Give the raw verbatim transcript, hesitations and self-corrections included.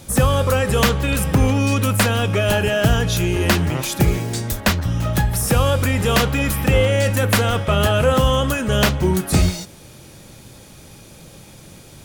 Все пройдет и сбудутся горячие мечты. Все придет и встретятся паромы на пути.